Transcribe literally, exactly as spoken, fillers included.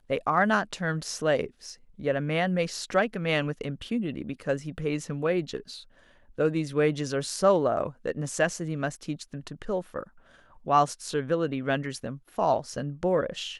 They are not termed slaves, yet a man may strike a man with impunity because he pays him wages, though these wages are so low that necessity must teach them to pilfer, whilst servility renders them false and boorish.